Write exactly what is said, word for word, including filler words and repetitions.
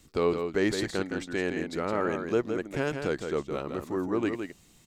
those basic understandings are and live in the context of them, if we're really